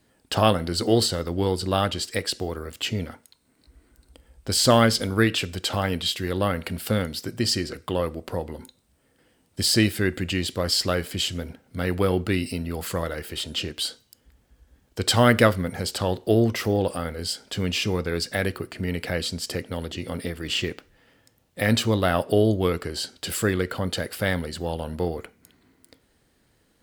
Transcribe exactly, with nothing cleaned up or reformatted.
Thailand is also the world's largest exporter of tuna. The size and reach of the Thai industry alone confirms that this is a global problem. The seafood produced by slave fishermen may well be in your Friday fish and chips. The Thai government has told all trawler owners to ensure there is adequate communications technology on every ship, and to allow all workers to freely contact families while on board.